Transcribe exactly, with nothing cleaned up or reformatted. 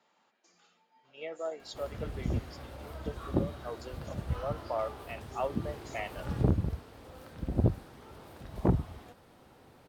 Nearby historical buildings include the Tudor houses of Newark Park and Owlbeck Manor.